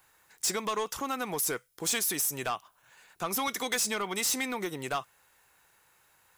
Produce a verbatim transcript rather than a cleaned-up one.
지금 바로 토론하는 모습 보실 수 있습니다. 방송을 듣고 계신 여러분이 시민논객입니다.